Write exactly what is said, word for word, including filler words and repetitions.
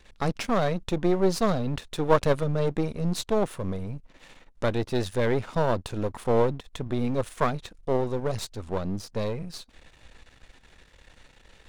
I try to be resigned to whatever may be in store for me, but it is very hard to look forward to being a fright all the rest of one's days.